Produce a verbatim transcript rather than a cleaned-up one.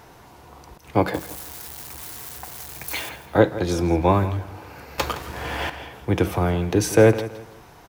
Okay. All right, let's just move on. We define this set